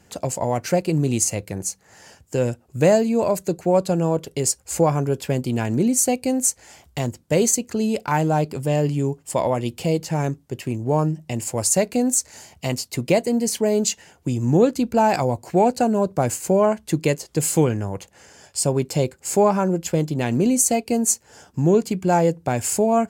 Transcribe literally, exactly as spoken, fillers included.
of our track in milliseconds. The value of the quarter note is four hundred twenty-nine milliseconds, and basically I like a value for our decay time between one and four seconds, and to get in this range we multiply our quarter note by four to get the full note. So we take four hundred twenty-nine milliseconds, multiply it by four,